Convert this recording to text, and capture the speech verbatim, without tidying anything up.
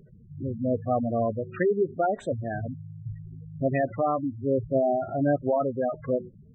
There's no problem at all. But previous bikes I've had have had problems with uh, enough wattage output